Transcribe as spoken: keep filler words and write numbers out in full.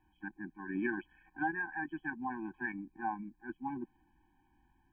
in thirty years. And I, I just have one other thing. Um, as one of the